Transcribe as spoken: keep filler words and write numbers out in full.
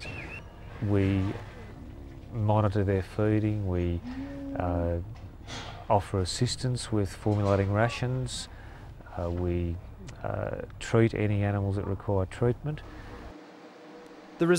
We monitor their feeding, we uh, offer assistance with formulating rations, uh, we uh, treat any animals that require treatment. The